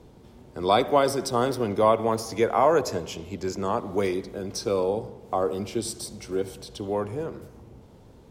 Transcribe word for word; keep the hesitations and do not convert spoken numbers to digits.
And likewise, at times when God wants to get our attention, he does not wait until our interests drift toward him.